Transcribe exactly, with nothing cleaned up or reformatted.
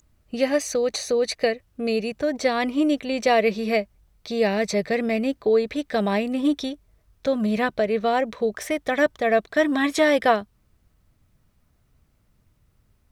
यह सोच सोचकर मेरी तो जान ही निकली जा रही है कि आज अगर मैंने कोई भी कमाई नहीं की, तो मेरा परिवार भूख से तड़प तड़प कर मर जाएगा।